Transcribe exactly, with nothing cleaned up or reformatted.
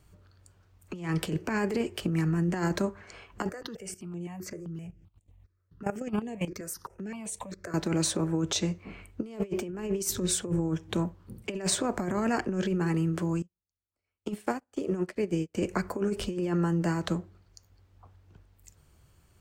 E anche il Padre che mi ha mandato ha dato testimonianza di me. Ma voi non avete asco- mai ascoltato la sua voce, né avete mai visto il suo volto, e la sua parola non rimane in voi. Infatti non credete a colui che egli ha mandato.